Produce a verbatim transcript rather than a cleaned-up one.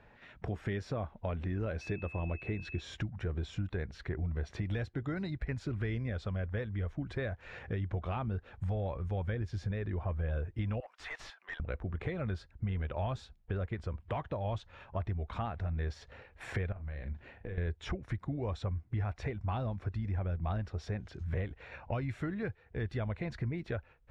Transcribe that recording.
professor og leder af Center for Amerikanske Studier ved Syddansk Universitet. Lad os begynde i Pennsylvania, som er et valg, vi har fulgt her i programmet, hvor, hvor valget til senatet jo har været enormt tæt mellem republikanernes Mehmet Oz, bedre kendt som doktor Oz, og demokraternes Fetterman. Øh, to figurer, som vi har talt meget om, fordi det har været et meget interessant valg. Og ifølge øh, de amerikanske medier,